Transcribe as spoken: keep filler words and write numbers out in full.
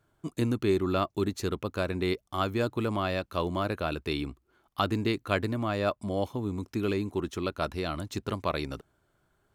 എന്നു പേരുള്ള ഒരു ചെറുപ്പക്കാരന്റെ അവ്യാകുലമായ കൗമാരകാലത്തെയും അതിന്റെ കഠിനമായ മോഹവിമുക്തികളെയും കുറിച്ചുള്ള കഥയാണ് ചിത്രം പറയുന്നത്.